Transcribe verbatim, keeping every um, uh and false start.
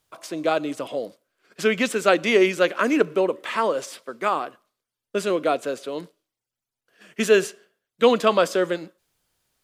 and God needs a home. So he gets this idea. He's like, I need to build a palace for God. Listen to what God says to him. He says, go and tell my servant